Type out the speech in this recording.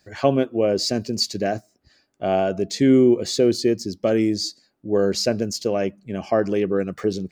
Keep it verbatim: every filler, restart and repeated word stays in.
Helmut was sentenced to death. Uh, the two associates, his buddies, were sentenced to like, you know, hard labor in a prison